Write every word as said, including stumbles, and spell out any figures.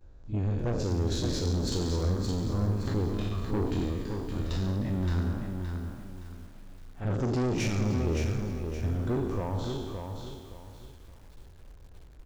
You have better use of some steroids involved food, food, return in hand. Have the dear child here, and a good cross.